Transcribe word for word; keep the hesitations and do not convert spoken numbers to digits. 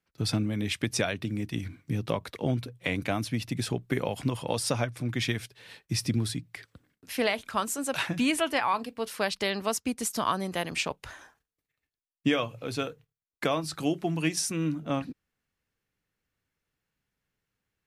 Das sind meine Spezialdinge, die mir taugt. Und ein ganz wichtiges Hobby, auch noch außerhalb vom Geschäft, ist die Musik. Vielleicht kannst du uns ein bisschen dein Angebot vorstellen. Was bietest du an in deinem Shop? Ja, also ganz grob umrissen,